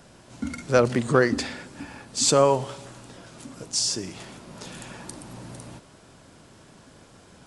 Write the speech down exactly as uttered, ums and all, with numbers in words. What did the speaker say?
That'll be great. So, let's see.